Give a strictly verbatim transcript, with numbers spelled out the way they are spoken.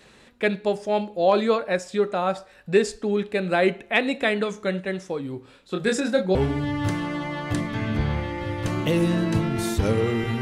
can perform all your S E O tasks. This tool can write any kind of content for you. So this is the goal. Insert.